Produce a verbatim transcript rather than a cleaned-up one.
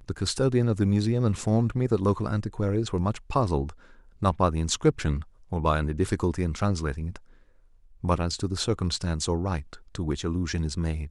The custodian of the museum informed me that local antiquaries were much puzzled, not by the inscription or by any difficulty in translating it, but as to the circumstance or rite to which allusion is made.